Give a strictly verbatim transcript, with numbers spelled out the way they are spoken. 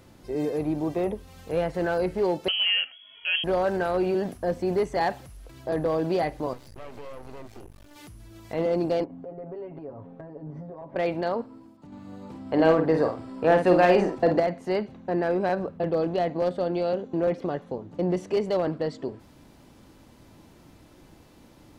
uh, rebooted. Yeah, so now if you open drawer, now you'll uh, see this app, uh, Dolby Atmos. Right there, as you can see. And then you can enable it here. Uh, this is off right now. And now it is on. Yeah, so guys, uh, that's it. And now you have a Dolby Atmos on your Android smartphone. In this case, the OnePlus two.